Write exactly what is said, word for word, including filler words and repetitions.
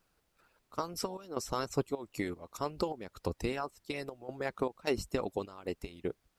肝臓への酸素供給は肝動脈と低圧系の門脈を介して行われている。